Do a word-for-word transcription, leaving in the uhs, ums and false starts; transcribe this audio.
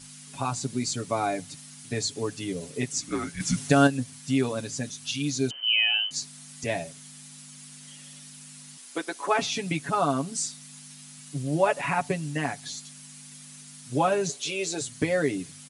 possibly survived this ordeal. It's uh, it's a done deal in a sense. Jesus yeah. is dead. But the question becomes, what happened next? Was Jesus buried?